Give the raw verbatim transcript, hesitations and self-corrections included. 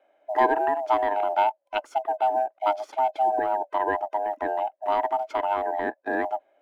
governor ജനറലിന്റെ എക്സിക്യൂട്ടീവും ലെജിസ്ലേറ്റീവുമായ ഉത്തരവാദിത്തങ്ങൾ തന്നെ വേർതിരിച്ചറിയാനുള്ള ഏത്